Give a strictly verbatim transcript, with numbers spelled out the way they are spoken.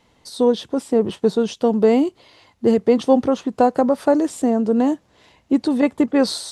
Pessoas, tipo assim, as pessoas estão bem, de repente vão para o hospital e acaba falecendo, né? E tu vê que tem pessoas.